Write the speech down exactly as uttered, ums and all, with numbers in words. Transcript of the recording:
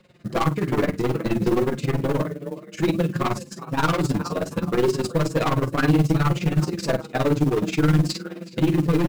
Doctor directed and delivered to your door. Treatment costs thousands less than braces, plus they offer financing options, accept eligible insurance, and you can pay